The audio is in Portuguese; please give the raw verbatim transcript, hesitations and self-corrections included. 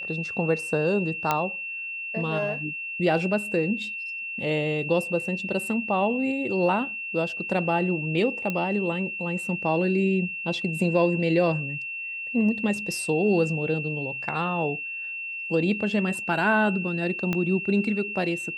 pra gente conversando e tal, mas Aham. viajo bastante. É, gosto bastante de ir para São Paulo e lá, eu acho que o trabalho, o meu trabalho lá em, lá em São Paulo, ele acho que desenvolve melhor, né? Tem muito mais pessoas morando no local. Floripa já é mais parado, Balneário Camboriú, por incrível que pareça,